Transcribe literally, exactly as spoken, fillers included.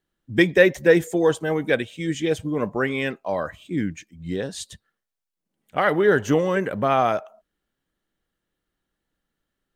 Big day today for us, man. We've got a huge guest. We want to bring in our huge guest. All right, we are joined by